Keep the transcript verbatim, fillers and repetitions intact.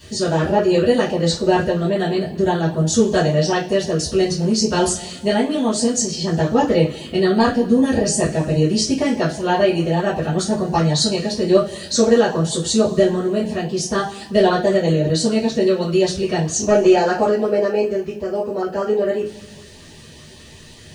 És la Ràdio Ebre la que ha descobert el nomenament durant la consulta de les actes dels plens municipals de l'any mil nou-cents seixanta-quatre en el marc d'una recerca periodística encapçalada i liderada per la nostra companya Sònia Castelló sobre la construcció del monument franquista de la Batalla de l'Ebre. Sònia Castelló, bon dia, explica'ns. Bon dia. L'acord de nomenament del dictador com a alcalde honorari